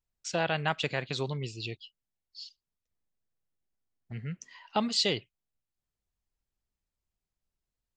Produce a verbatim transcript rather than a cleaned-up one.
Eren ne yapacak? Herkes onu mu izleyecek? Hı hı. Ama şey